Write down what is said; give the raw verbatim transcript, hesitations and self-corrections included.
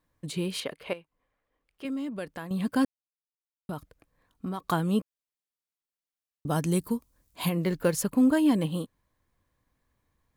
مجھے شک ہے کہ میں برطانیہ کا وقت مقامی تبادلے کو ہینڈل کر سکوں گا یا نہیں۔